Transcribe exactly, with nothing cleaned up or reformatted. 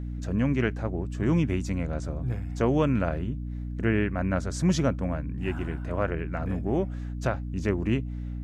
전용기를 타고 조용히 베이징에 가서 네. 저우언라이를 만나서 스무 시간 동안 얘기를 대화를 나누고 네. 자 이제 우리